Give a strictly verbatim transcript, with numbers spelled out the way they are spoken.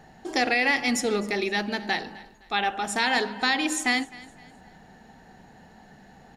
su carrera en su localidad natal, para pasar al Paris Saint-Germain.